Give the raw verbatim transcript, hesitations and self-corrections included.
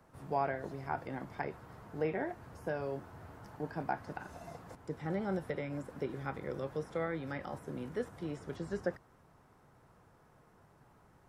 water we have in our pipe later, so we'll come back to that. Depending on the fittings that you have at your local store, you might also need this piece, which is just a